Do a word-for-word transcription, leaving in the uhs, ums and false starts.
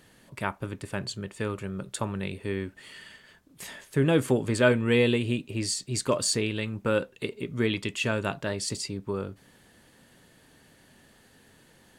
gap of a defensive midfielder in McTominay, who, through no fault of his own, really, he, he's he's got a ceiling, but it, it really did show that day City were